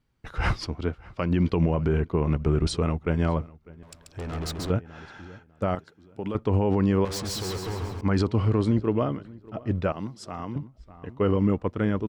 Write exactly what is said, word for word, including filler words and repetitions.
jako já samozřejmě fandím tomu, aby jako nebyli Rusové na Ukrajině, ale jiná diskuze, tak podle toho oni vlastně jsou, mají za to hrozný problémy. A i Dan sám jako je velmi opatrný na to,